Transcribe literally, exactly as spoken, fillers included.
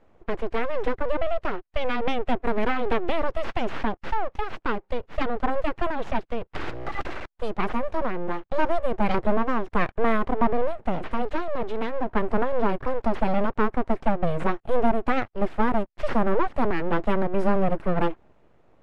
Ma ti trovi in gioco di abilità? Finalmente proverai davvero te stesso. Su, che aspetti? Siamo pronti a conoscerti. Tipa Santomanda, la vedi per la prima volta, ma probabilmente stai già immaginando quanto mangia e quanto si allena poco perché è obesa. In verità, lì fuori ci sono molte Amanda che hanno bisogno di cure.